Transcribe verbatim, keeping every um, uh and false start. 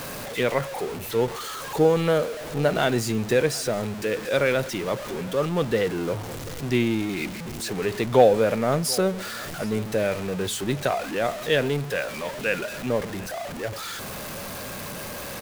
il racconto con un'analisi interessante relativa appunto al modello di, se volete, governance all'interno del Sud Italia e all'interno del Nord Italia.